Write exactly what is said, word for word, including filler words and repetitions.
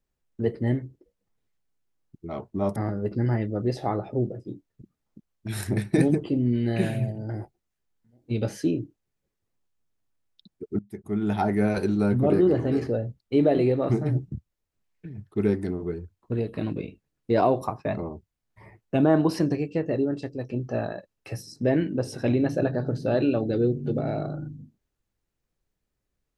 فيتنام. لا لا طبعا. آه فيتنام هيبقى بيصحوا على حروب أكيد. ممكن آه يبقى الصين. قلت كل حاجة إلا كوريا برضه ده ثاني الجنوبية. سؤال، إيه بقى الإجابة أصلا؟ كوريا الجنوبية. كوريا الجنوبية. هي أوقع فعلا. اه. تمام، بص أنت كده كده تقريبا شكلك أنت كسبان، بس خليني أسألك آخر سؤال، لو جاوبت تبقى